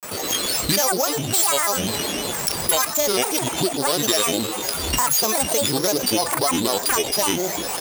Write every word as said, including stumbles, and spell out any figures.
Now, one thing to make it quick rundown of some of the things we're going to talk about now.